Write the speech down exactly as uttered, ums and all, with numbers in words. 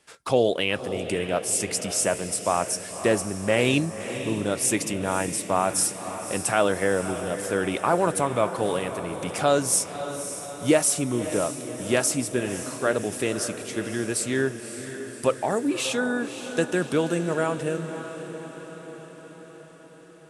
Cole Anthony getting up sixty-seven spots. Desmond Main moving up sixty-nine spots. And Tyler Herro moving up thirty. I want to talk about Cole Anthony because, yes, he moved up. Yes, he's been an incredible fantasy contributor this year. But are we sure that they're building around him?